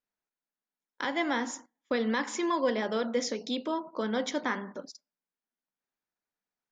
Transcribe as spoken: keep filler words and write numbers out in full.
Además, fue el máximo goleador de su equipo con ocho tantos.